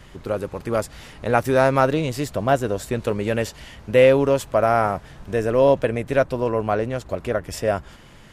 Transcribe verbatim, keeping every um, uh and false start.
Estructuras deportivas en la ciudad de Madrid, insisto, más de doscientos millones de euros para, desde luego, permitir a todos los maleños, cualquiera que sea